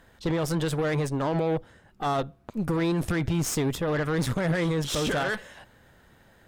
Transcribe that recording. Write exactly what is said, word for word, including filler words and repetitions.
Jimmy Olsen just wearing his normal uh, green three-piece suit or whatever he's wearing, his bow tie. Sure.